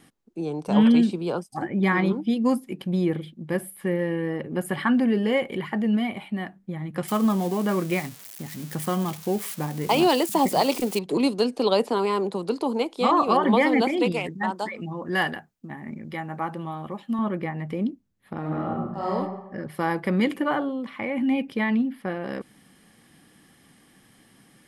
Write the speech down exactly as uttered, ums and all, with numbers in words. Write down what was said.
يعني ت- او امم تعيشي بيه قصدي. يعني امم. في جزء كبير، بس بس الحمد لله إلى حد ما احنا يعني كسرنا الموضوع ده ورجعنا. يعني كسرنا الخوف بعد بعد ايوه لسه هسألك، انتي بتقولي فضلت لغاية ثانوية عامة، انتوا فضلتوا هناك اه يعني اه ولا معظم رجعنا الناس تاني، رجعت رجعنا بعدها؟ تاني. ما هو لا لا يعني رجعنا بعد ما رحنا، رجعنا تاني. ف اه. فكملت بقى الحياة هناك يعني. ف